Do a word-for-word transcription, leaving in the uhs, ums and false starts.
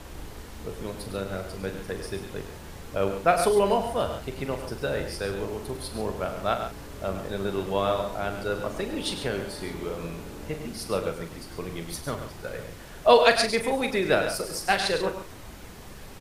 But if you want to learn how to meditate simply, uh, that's all on offer, kicking off today. So we'll, we'll talk some more about that um, in a little while. And um, I think we should go to um, Hippie Slug, I think he's calling himself today. Oh, actually, before we do that, so actually, I'd like